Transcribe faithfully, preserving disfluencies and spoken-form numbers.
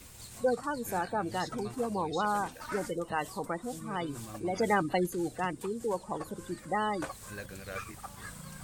โดยภาคอุตสาหกรรมการท่องเที่ยวมองว่ายังเป็นโอกาสของประเทศไทยและจะนำไปสู่การฟื้นตัวของเศรษฐกิจได้